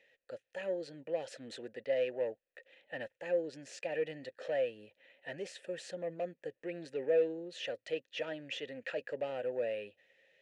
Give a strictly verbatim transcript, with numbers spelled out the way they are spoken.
A thousand blossoms with the day woke, and a thousand scattered into clay, and this first summer month that brings the rose shall take Giamschid and Kaikobad away.